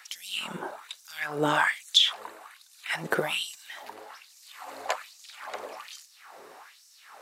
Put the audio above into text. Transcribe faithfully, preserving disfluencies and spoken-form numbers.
dream are large and green.